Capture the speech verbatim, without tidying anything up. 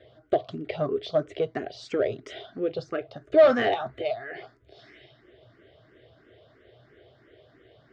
fucking coach. Let's get that straight. I would just like to throw that out there.